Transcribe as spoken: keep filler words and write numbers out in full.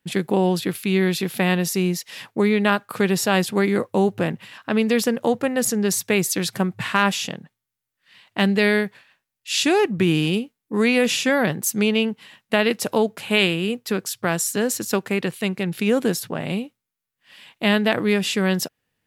your goals, your fears, your fantasies, where you're not criticized, where you're open. I mean, there's an openness in this space. There's compassion. And there should be reassurance, meaning that it's okay to express this. It's okay to think and feel this way. And that reassurance